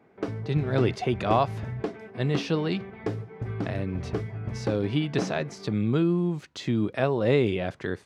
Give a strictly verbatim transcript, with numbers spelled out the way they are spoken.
didn't really take off initially. And so he decides to move to L A after